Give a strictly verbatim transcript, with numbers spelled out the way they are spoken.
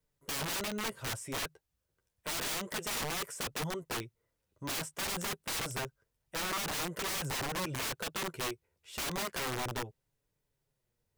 पैमाननि में ख़ासियत ऐं रैंक जे अनेक सतहुनि ते मास्तर जे फर्ज़ ऐं उन रैंक लाइ ज़रूरी लियाक़तुनि खे शामिल कयो वेंदो।